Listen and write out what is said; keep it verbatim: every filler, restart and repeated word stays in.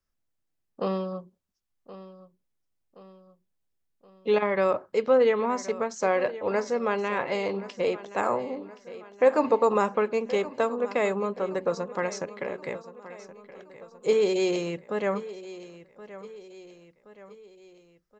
Mm, claro, y podríamos así pasar una semana en Cape Town. Creo que un poco más, porque en Cape Town lo que hay un montón de cosas para hacer, creo que. Y podríamos,